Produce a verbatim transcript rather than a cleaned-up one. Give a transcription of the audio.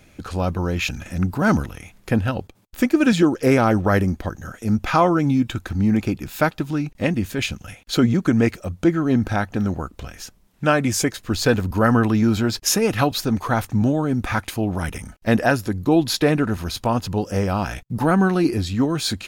collaboration, and Grammarly can help. Think of it as your A I writing partner, empowering you to communicate effectively and efficiently so you can make a bigger impact in the workplace. ninety-six percent of Grammarly users say it helps them craft more impactful writing. And as the gold standard of responsible A I, Grammarly is your secure